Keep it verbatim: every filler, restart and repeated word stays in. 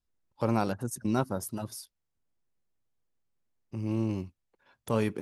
قارن على اساس النفس نفسه. امم. طيب